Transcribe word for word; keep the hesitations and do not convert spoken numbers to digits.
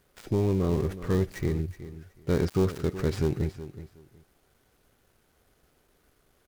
small amount of protein that is also present in